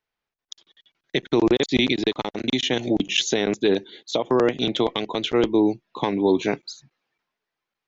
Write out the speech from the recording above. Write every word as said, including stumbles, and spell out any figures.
Epilepsy is a condition which sends the sufferer into uncontrollable convulsions.